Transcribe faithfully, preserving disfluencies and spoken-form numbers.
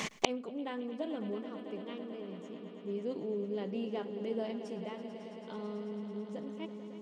Em cũng đang rất là muốn học tiếng Anh đây này chị. Ví dụ là đi gặp bây giờ em chỉ đang, ờ, hướng dẫn khách